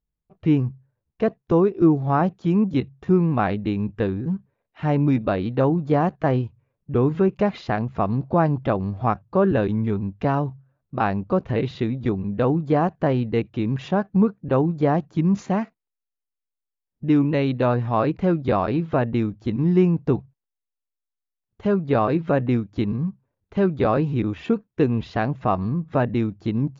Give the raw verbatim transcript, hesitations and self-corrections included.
Thiên, cách tối ưu hóa chiến dịch thương mại điện tử. hai mươi bảy Đấu giá tay. Đối với các sản phẩm quan trọng hoặc có lợi nhuận cao, bạn có thể sử dụng đấu giá tay để kiểm soát mức đấu giá chính xác. Điều này đòi hỏi theo dõi và điều chỉnh liên tục. Theo dõi và điều chỉnh, theo dõi hiệu suất từng sản phẩm và điều chỉnh